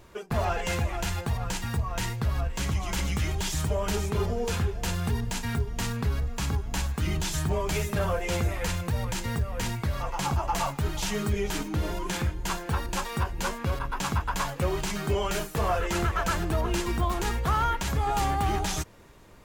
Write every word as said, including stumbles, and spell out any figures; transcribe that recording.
The party. You, you, you just wanna move. You just wanna get naughty. I, I, I'll put you in the mood. I know you wanna party. I know you wanna party.